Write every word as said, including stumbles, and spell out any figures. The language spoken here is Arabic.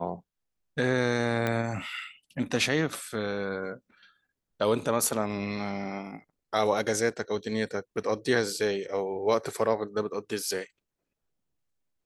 اه. آه، انت شايف آه، لو انت مثلا آه، او اجازاتك او دنيتك بتقضيها ازاي او وقت فراغك ده بتقضيه ازاي؟